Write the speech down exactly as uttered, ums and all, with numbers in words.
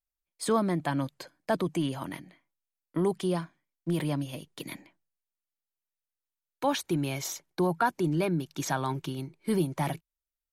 Suomentanut Tatu Tiihonen. Lukija Mirjami Heikkinen. Postimies tuo Katin lemmikkisalonkiin hyvin tärkeä.